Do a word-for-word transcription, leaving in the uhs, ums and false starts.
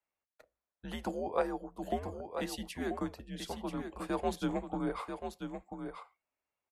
L'hydroaérodrome est situé à côté du centre de conférences de Vancouver.